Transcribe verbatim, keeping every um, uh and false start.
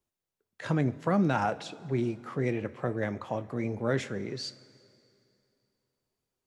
coming from that, we created a program called Green Groceries.